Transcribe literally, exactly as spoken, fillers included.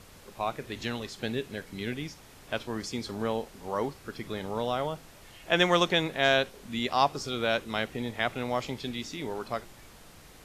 their pocket. They generally spend it in their communities. That's where we've seen some real growth, particularly in rural Iowa. And then we're looking at the opposite of that, in my opinion, happening in Washington, D C, where we're talking